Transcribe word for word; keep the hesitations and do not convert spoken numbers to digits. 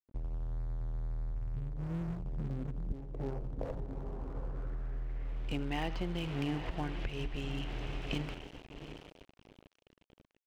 Imagine a newborn baby in